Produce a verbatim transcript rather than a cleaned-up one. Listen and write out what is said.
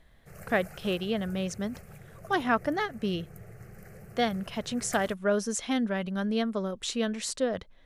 cried Katy in amazement. "Why, how can that be?" Then, catching sight of Rose's handwriting on the envelope, she understood.